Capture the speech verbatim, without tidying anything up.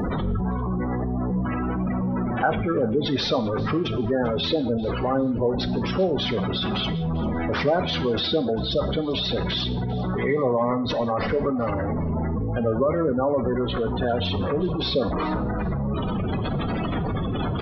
After a busy summer, crews began ascending the flying boat's control surfaces. The flaps were assembled September sixth, the ailerons on October ninth, and the rudder and elevators were attached in early December.